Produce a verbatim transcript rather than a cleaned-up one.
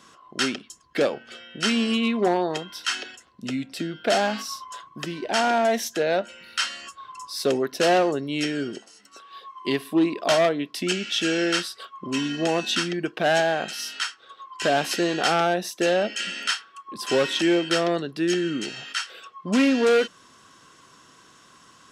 we go. We want you to pass the I-step, so we're telling you, if we are your teachers, we want you to pass. Pass an I-step, it's what you're gonna do. We work